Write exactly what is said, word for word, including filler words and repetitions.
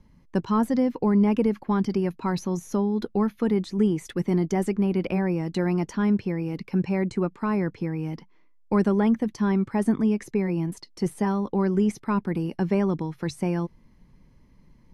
The positive or negative quantity of parcels sold or footage leased within a designated area during a time period compared to a prior period, or the length of time presently experienced to sell or lease property available for sale.